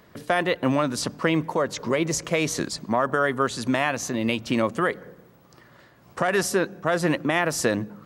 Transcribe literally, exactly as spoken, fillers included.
Defendant in one of the Supreme Court's greatest cases, Marbury versus Madison in eighteen oh three. President Madison